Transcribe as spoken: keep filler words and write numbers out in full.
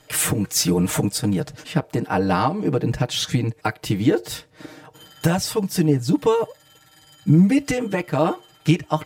Funktion funktioniert. Ich habe den Alarm über den Touchscreen aktiviert. Das funktioniert super. Mit dem Wecker geht auch